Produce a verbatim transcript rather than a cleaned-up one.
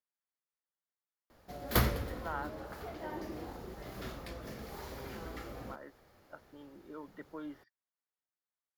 Exato. Mas, assim, eu depois